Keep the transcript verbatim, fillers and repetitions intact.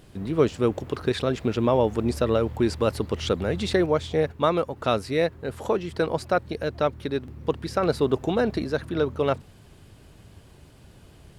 Sprawiedliwość w Ełku podkreślaliśmy, że mała obwodnica dla Ełku jest bardzo potrzebna i dzisiaj właśnie mamy okazję wchodzić w ten ostatni etap, kiedy podpisane są dokumenty i za chwilę wykona